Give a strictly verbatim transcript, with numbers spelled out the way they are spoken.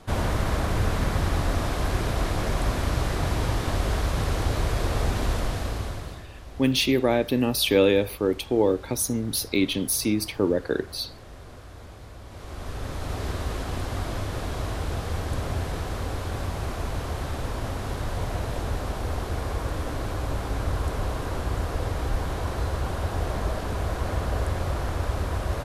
When she arrived in Australia for a tour, customs agents seized her records.